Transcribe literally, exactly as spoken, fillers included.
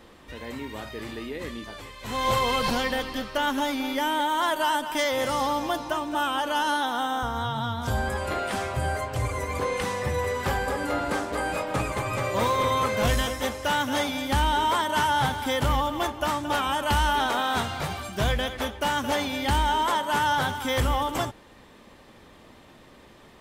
સગાઈની વાત કરી લઈએ એની સાથે. હો ધડકતા હૈયા રાખે રોમ તમારા, ઓ ધડકતા હૈયા રાખે રોમ તમારા, ધડકતા હૈયા રાખે રોમ.